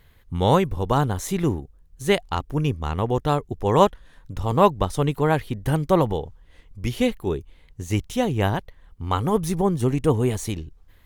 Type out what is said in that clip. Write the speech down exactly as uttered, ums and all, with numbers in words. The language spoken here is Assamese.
মই ভবা নাছিলো যে আপুনি মানৱতাৰ ওপৰত ধনক বাছনি কৰাৰ সিদ্ধান্ত ল'ব, বিশেষকৈ যেতিয়া ইয়াত মানৱ জীৱন জড়িত হৈ আছিল।